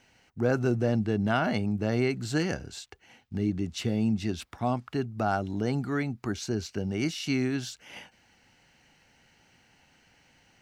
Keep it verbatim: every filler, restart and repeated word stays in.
rather than denying they exist. Needed change is prompted by lingering, persistent issues